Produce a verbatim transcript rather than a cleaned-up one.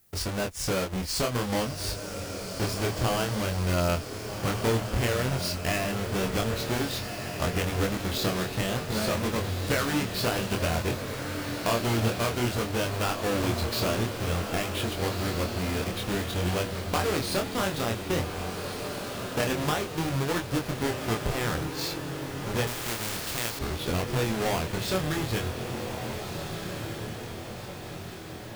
And that's uh, the summer months. This is the time when uh, when both parents and the youngsters are getting ready for summer camp. Right. Some of them very excited about it. Other than, others of them not always excited, you know, anxious, wondering what the uh, experience will be like. By the way, sometimes I think that it might be more difficult for parents than for campers, and I'll tell you why. For some reason,